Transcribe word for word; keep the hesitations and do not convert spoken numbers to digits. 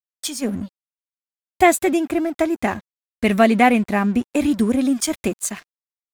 Decisioni. Test di incrementalità per validare entrambi e ridurre l'incertezza.